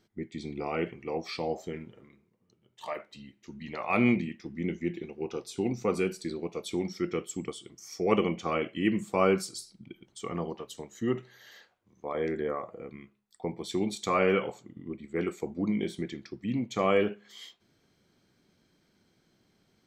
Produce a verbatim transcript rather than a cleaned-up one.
mit diesen Leit- und Laufschaufeln ähm, treibt die Turbine an. Die Turbine wird in Rotation versetzt. Diese Rotation führt dazu, dass im vorderen Teil ebenfalls es zu einer Rotation führt, weil der ähm, Kompressionsteil auf, über die Welle verbunden ist mit dem Turbinenteil.